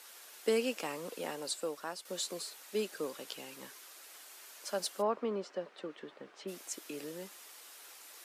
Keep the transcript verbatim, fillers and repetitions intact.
Begge gange i Anders Fogh Rasmussens V K-regeringer. Transportminister to tusind og ti til elleve.